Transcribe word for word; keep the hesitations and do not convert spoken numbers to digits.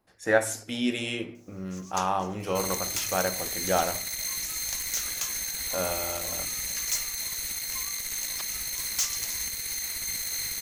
se aspiri mh, a un giorno partecipare a qualche gara. Uh,